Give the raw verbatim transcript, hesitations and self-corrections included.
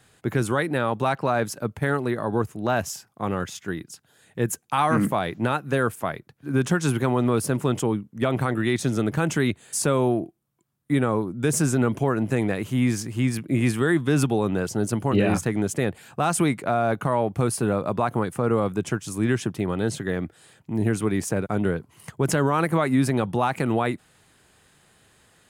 Because right now, black lives apparently are worth less on our streets. It's our mm. fight, not their fight. The church has become one of the most influential young congregations in the country. So, you know, this is an important thing that he's he's he's very visible in this, and it's important yeah. that he's taking the stand. Last week, uh, Carl posted a, a black and white photo of the church's leadership team on Instagram, and here's what he said under it. What's ironic about using a black and white